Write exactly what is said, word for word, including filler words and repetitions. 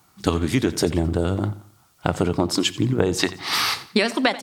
darüber geredet, an der, auf der ganzen Spielweise. Ja, Roberto,